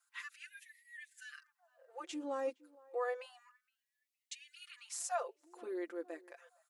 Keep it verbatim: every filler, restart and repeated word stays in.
Have you ever heard of the... Would you like, or I mean, do you need any soap? Queried Rebecca.